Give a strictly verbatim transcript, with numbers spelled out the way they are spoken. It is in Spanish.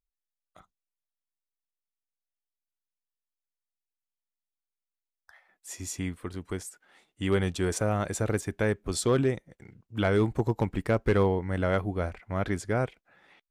Sí, sí, por supuesto. Y bueno, yo esa, esa receta de pozole eh, la veo un poco complicada, pero me la voy a jugar, me voy a arriesgar